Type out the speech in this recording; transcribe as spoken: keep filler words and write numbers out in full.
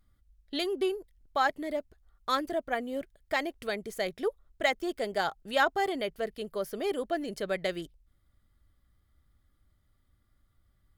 LinkedIn, PartnerUp, entrepreneur connect వంటి సైట్లు ప్రత్యేకంగా వ్యాపార నెట్వర్కింగ్ కోసమే రూపొందించబడ్డవి.